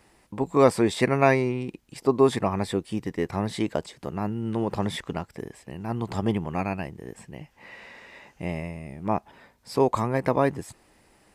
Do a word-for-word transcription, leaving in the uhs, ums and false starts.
僕がそういう知らない人同士の話を聞いてて楽しいかっていうと何のも楽しくなくてですね、何のためにもならないんでですね、えー、まあそう考えた場合です